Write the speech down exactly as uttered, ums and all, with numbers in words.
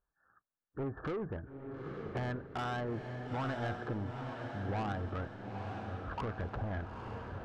is frozen. And I want to ask him why, but of course I can't.